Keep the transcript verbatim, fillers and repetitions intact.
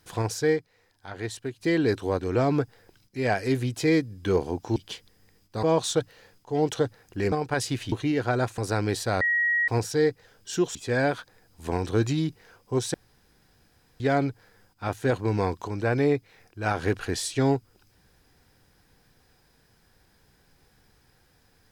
français à respecter les droits de l'homme et à éviter de recours de force contre les membres pacifiques. Courir à la fin un message français sur Twitter vendredi, Hossein a fermement condamné la répression